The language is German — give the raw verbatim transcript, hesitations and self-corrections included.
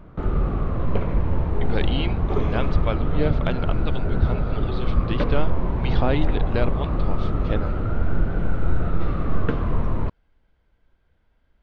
Über ihn lernt Walujew einen anderen bekannten russischen Dichter, Michail Lermontow, kennen.